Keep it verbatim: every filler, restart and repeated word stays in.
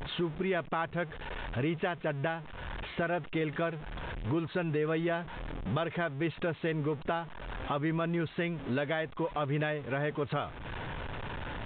सुप्रिया पाठक, रिचा चड्डा, शरद केलकर, गुलशन देवैया, बर्खा बिष्ट सेनगुप्ता, अभिमन्यु सिंह लगायतको अभिनय रहेको छ।